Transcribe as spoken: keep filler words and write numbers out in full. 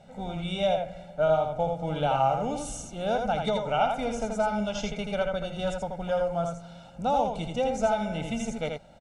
kurie uh, populiarūs ir na, geografijos egzamino šiek tiek yra padidėjęs populiarumas, na, o kiti egzaminai, fizika.